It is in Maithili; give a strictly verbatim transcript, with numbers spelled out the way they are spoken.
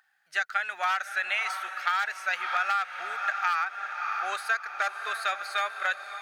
जखन वार्ष्णेय सुखाड़ सहिबला बूट आ पोषक तत्व सबसँ